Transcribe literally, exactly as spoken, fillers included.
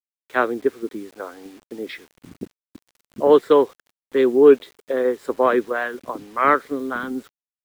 calving difficulty is not an issue. Also, they would uh, survive well on marginal lands